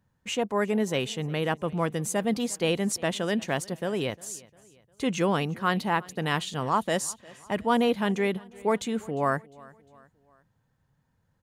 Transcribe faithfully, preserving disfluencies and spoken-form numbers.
Organization made up of more than seventy state and special interest affiliates. To join, contact the national office at one eight hundred, four two four,